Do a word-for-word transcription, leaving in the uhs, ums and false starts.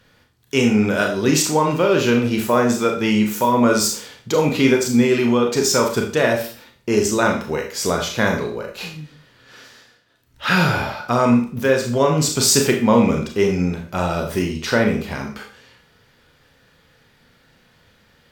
In at least one version, he finds that the farmer's donkey that's nearly worked itself to death is Lampwick slash Candlewick. um, there's one specific moment in uh, the training camp